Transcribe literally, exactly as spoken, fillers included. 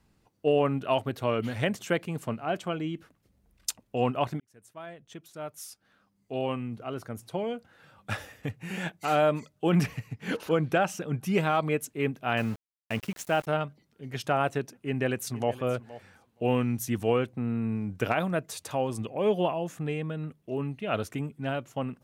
Und auch mit tollem Handtracking von Ultraleap und auch dem X R zwei Chipsatz und alles ganz toll. ähm, und, und, das, und die haben jetzt eben ein, ein Kickstarter gestartet in der letzten in Woche. Der letzten Woche. Und sie wollten dreihunderttausend Euro aufnehmen und ja, das ging innerhalb von